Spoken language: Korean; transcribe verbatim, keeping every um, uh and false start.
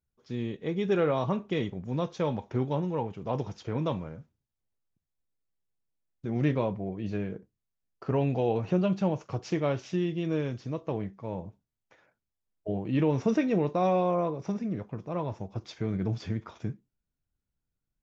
같이 애기들이랑 함께 이거 문화체험 막 배우고 하는 거라고 가지고 나도 같이 배운단 말이야. 근데 우리가 뭐 이제 그런 거 현장 체험 와서 같이 갈 시기는 지났다 보니까 어, 이런 선생님으로 따라, 선생님 역할로 따라가서 같이 배우는 게 너무 재밌거든?